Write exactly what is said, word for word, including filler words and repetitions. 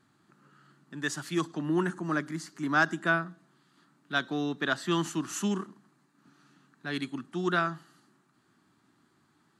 en desafíos comunes como la crisis climática, la cooperación sur-sur, la agricultura,